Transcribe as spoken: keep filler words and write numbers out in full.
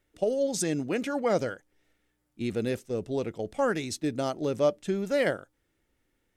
polls in winter weather, even if the political parties did not live up to their